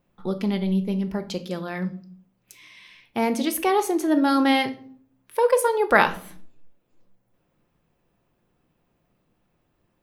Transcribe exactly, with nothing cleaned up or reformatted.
looking at anything in particular. And to just get us into the moment, focus on your breath.